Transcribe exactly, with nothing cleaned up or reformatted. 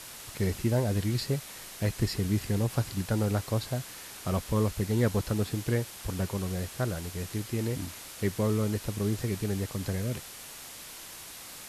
que decidan adherirse a este servicio, ¿no? Facilitando las cosas a los pueblos pequeños, apostando siempre por la economía de escala. Ni que decir tiene, hay pueblos en esta provincia que tienen diez contenedores.